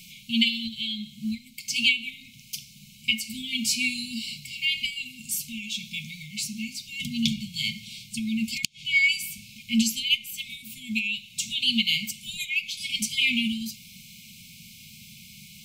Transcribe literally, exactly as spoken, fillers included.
you know, um, work together, it's going to kind of splash up everywhere. So that's why we need the lid. So we're going to cover this and just let it simmer for about twenty minutes, or actually until your noodles